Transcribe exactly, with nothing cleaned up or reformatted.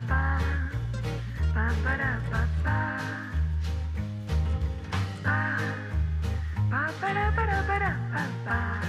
Ba ba da ba da ba da ba ba.